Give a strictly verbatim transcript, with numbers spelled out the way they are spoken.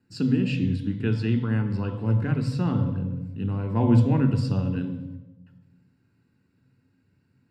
some issues because Abraham's like, well, I've got a son, and, you know, I've always wanted a son, and